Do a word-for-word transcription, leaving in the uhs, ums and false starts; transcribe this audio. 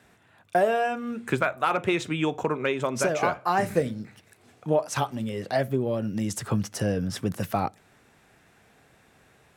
Because um, that, that appears to be your current raison d'etre. So I, I think what's happening is everyone needs to come to terms with the fact